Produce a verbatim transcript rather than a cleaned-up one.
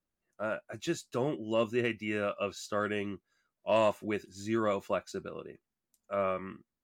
Uh, I just don't love the idea of starting off with zero flexibility. Um,